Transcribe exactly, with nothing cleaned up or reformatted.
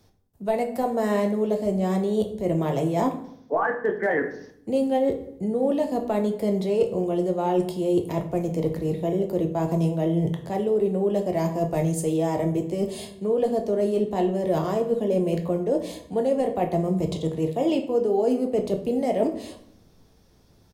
வணக்கம் நூலக ஞானி பெருமாள் ஐயா. வாழ்த்துக்கள். நீங்கள் நூலக பணிக்கென்றே உங்களது வாழ்க்கையை அர்ப்பணித்திருக்கிறீர்கள். குறிப்பாக நீங்கள் கல்லூரி நூலகராக பணி செய்ய ஆரம்பித்து நூலகத்துறையில் பல்வேறு ஆய்வுகளை மேற்கொண்டு முனைவர் பட்டமும் பெற்றிருக்கிறீர்கள். இப்போது ஓய்வு பெற்ற பின்னரும்